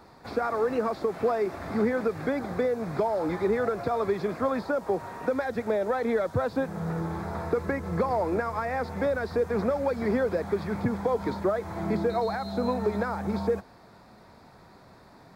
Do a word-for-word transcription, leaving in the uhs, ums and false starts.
Shot or any hustle play, you hear the Big Ben gong. You can hear it on television. It's really simple. The Magic Man right here. I press it. The big gong. Now, I asked Ben, I said, there's no way you hear that because you're too focused, right? He said, oh, absolutely not. He said,